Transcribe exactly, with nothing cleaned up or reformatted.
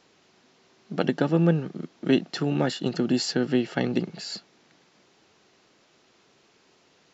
but the government read too much into these survey findings